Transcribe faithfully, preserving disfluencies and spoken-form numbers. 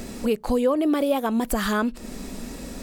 Gĩkũyũ nĩ marĩaga mataha.